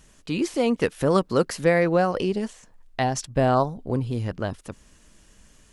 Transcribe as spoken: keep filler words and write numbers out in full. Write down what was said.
"Do you think that Philip looks very well, Edith?" asked Belle when he had left the